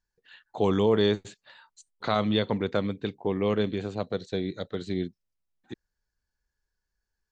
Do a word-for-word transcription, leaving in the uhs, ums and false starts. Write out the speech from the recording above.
colores, cambia completamente el color, empiezas a percibir, a percibir